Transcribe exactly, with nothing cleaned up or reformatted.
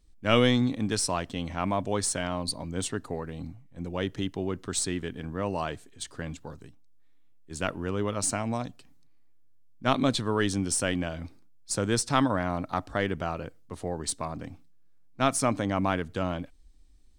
Knowing and disliking how my voice sounds on this recording and the way people would perceive it in real life is cringeworthy. Is that really what I sound like? Not much of a reason to say no, so this time around I prayed about it before responding. Not something I might have done